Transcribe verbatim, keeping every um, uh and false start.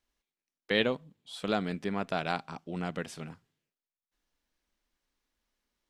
pero solamente matará a una persona.